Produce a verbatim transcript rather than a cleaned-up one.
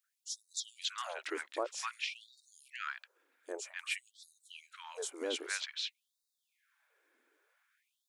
is not attractive, but guide and choose you cause Mrs.